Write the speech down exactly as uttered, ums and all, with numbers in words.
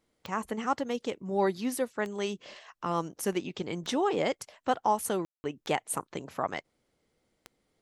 and how to make it more user-friendly um, so that you can enjoy it, but also really get something from it.